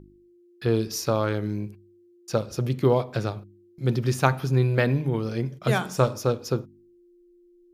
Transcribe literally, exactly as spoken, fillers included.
Øh, så, øhm, så, så vi gjorde, altså, men det blev sagt på sådan en mandemåde, ikke? Og ja. så, så, så,